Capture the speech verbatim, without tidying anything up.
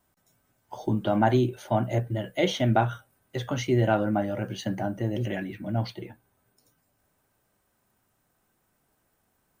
Junto a Marie von Ebner-Eschenbach, es considerado el mayor representante del realismo en Austria.